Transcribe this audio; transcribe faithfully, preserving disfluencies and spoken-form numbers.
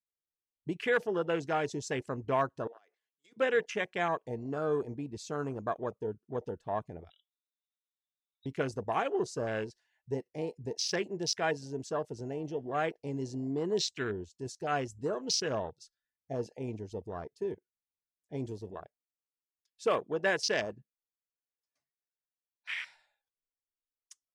Be careful of those guys who say from dark to light. You better check out and know and be discerning about what they're what they're talking about. Because the Bible says that, that Satan disguises himself as an angel of light, and his ministers disguise themselves as angels of light too. Angels of light. So, with that said,